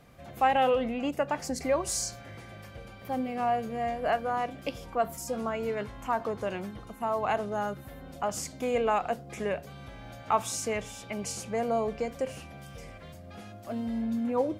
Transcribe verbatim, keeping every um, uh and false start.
færa líta dagsins ljós. Þannig að ef það er eitthvað sem ég vil taka utan um, þá er það að skila öllu af sér eins vel og þú getur og njóta